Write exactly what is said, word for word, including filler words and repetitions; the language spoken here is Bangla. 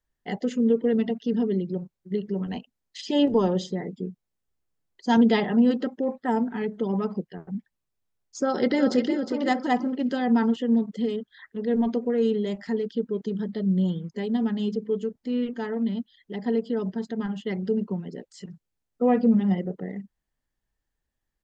এত সুন্দর করে মেয়েটা কিভাবে লিখলো লিখলো মানে সেই বয়সে আর কি। তো আমি ডাই- আমি ওইটা পড়তাম আর একটু অবাক হতাম। তো এটাই হচ্ছে কি, তুমি দেখো এখন কিন্তু আর মানুষের মধ্যে আগের মতো করে এই লেখালেখির প্রতিভাটা নেই, তাই না? মানে এই যে প্রযুক্তির কারণে লেখালেখির অভ্যাসটা মানুষের একদমই কমে যাচ্ছে। তোমার কি মনে হয় এ ব্যাপারে?